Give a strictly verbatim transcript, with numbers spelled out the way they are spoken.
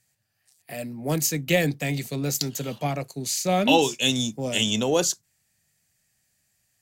And once again, thank you for listening to the Prodigal Sons. Oh, and you, and you know what's